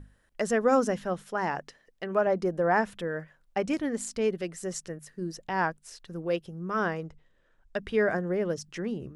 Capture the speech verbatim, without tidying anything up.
As I rose, I fell flat, and what I did thereafter, I did in a state of existence whose acts, to the waking mind, appear unreal as dreams.